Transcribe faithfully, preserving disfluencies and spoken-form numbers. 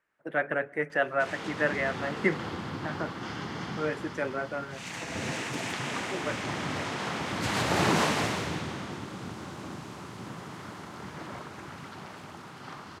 रख रख के चल रहा था, किधर गया मैं तो ऐसे चल रहा था मैं।